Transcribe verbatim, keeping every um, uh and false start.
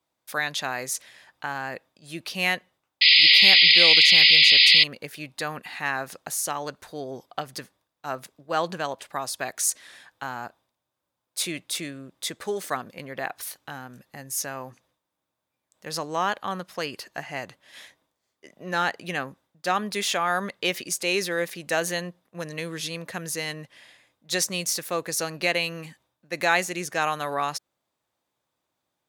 franchise, uh, you can't you can't build a championship team if you don't have a solid pool of de- of well-developed prospects uh, to to to pull from in your depth. Um, and so there's a lot on the plate ahead. Not, you know, Dom Ducharme, if he stays or if he doesn't, when the new regime comes in, just needs to focus on getting the guys that he's got on the roster